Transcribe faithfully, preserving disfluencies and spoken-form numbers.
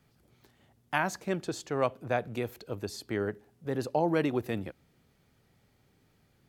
Ask Him to stir up that gift of the Spirit that is already within you.